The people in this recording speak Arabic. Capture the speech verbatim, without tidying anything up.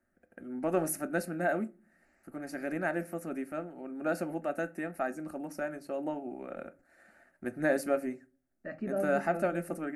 المبادره ما استفدناش منها قوي، فكنا شغالين عليه الفتره دي فاهم، والمناقشه المفروض بعد تلات ايام، فعايزين نخلصه يعني ان شاء الله ونتناقش بقى فيه. اكيد اه انت حابب بالنسبه تعمل ايه الفتره